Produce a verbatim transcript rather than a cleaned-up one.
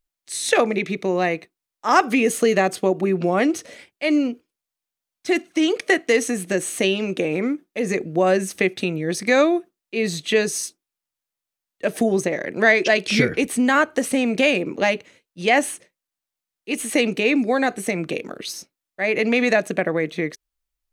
so many people like, obviously that's what we want. And to think that this is the same game as it was fifteen years ago is just a fool's errand, right? Like, sure. It's not the same game. Like, yes, it's the same game. We're not the same gamers, right? And maybe that's a better way to explain.